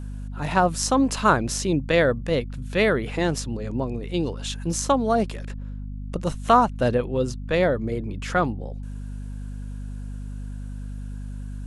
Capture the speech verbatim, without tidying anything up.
I have sometimes seen bear baked very handsomely among the English, and some like it, but the thought that it was bear made me tremble.